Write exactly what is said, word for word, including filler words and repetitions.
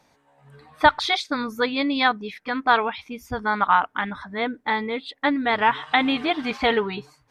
Taqcict meẓẓiyen i aɣ-d-yefkan tarwiḥt-is ad nɣer, ad nexdem, ad nečč, ad nmerreḥ, ad nidir di talwit.